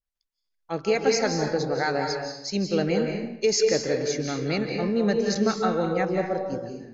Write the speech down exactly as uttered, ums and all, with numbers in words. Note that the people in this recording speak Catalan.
El que ha passat moltes vegades, simplement, és que, tradicionalment, el mimetisme ha guanyat la partida.